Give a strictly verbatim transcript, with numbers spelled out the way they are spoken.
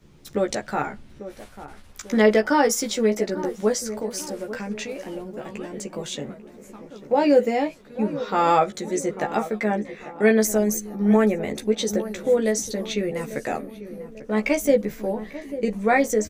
explore Dakar. Now, Dakar is situated on the west coast of the country along the Atlantic Ocean. While you're there, you have to visit the African Renaissance Monument, which is the tallest statue in Africa. Like I said before, it rises